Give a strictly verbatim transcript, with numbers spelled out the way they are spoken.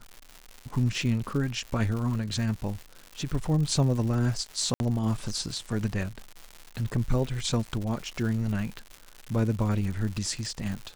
whom she encouraged by her own example, she performed some of the last solemn offices for the dead, and compelled herself to watch during the night by the body of her deceased aunt.